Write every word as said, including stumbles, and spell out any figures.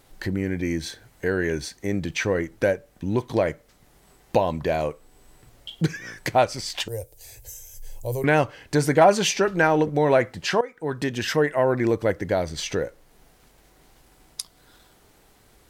communities, areas in Detroit that look like bombed out Gaza Strip. Although now, does the Gaza Strip now look more like Detroit, or did Detroit already look like the Gaza Strip?